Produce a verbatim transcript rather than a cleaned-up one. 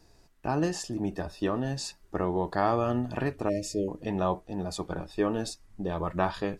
Tales limitaciones provocaban retraso en, la, en las operaciones de abordaje